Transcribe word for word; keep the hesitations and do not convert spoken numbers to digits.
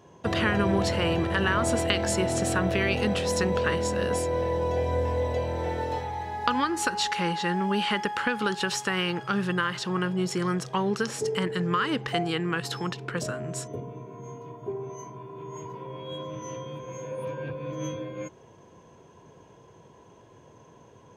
The paranormal team allows us access to some very interesting places. On one such occasion, we had the privilege of staying overnight in one of New Zealand's oldest and, in my opinion, most haunted prisons.